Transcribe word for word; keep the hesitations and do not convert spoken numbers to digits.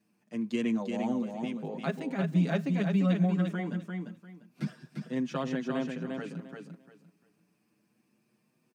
and getting along, getting along with people. people. I think I'd be I think I'd be like I'd Morgan, be like Freeman, Morgan Freeman in Shawshank Redemption prison. prison.